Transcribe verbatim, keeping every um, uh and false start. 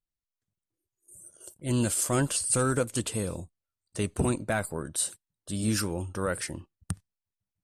In the front third of the tail, they point backwards, the usual direction.